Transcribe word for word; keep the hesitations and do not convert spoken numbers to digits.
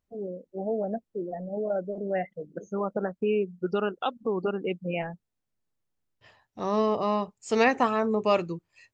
هو- وهو نفسه يعني هو دور واحد، بس هو طلع فيه بدور الأب ودور الابن يعني. اه اه، سمعت عنه برضو.